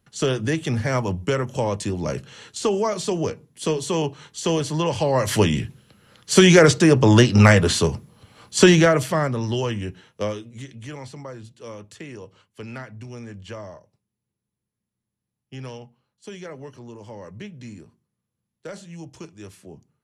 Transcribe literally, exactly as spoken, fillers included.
so that they can have a better quality of life. So what? So what? So so so it's a little hard for you. So you got to stay up a late night or so. So you got to find a lawyer, uh, get, get on somebody's uh, tail for not doing their job. You know, so you got to work a little hard. Big deal. That's what you were put there for.